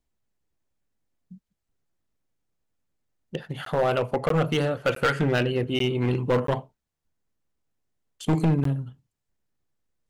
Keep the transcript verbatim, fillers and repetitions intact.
يعني هو لو فكرنا فيها فالفئات المالية دي من بره، بس ممكن